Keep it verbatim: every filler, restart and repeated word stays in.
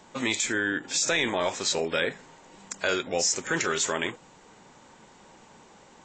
me to stay in my office all day, as, whilst the printer is running.